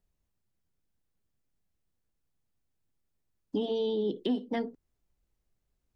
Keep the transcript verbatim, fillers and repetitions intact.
えー、え、なん